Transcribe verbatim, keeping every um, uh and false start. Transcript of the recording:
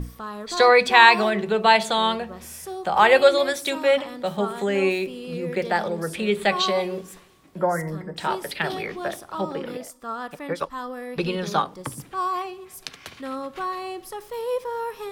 story tag going to the goodbye song. The audio goes a little bit stupid, but hopefully you get that little repeated section going into the top. It's kind of weird, but hopefully you'll get it. Okay, here we go. Beginning of the song. No bribes or favor.